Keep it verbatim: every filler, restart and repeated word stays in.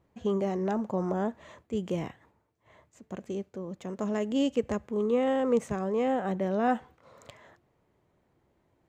hingga enam koma tiga. Seperti itu. Contoh lagi kita punya misalnya adalah